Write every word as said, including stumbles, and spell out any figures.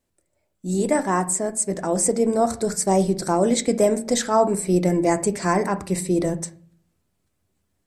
Jeder Radsatz wird außerdem noch durch zwei hydraulisch gedämpfte Schraubenfedern vertikal abgefedert.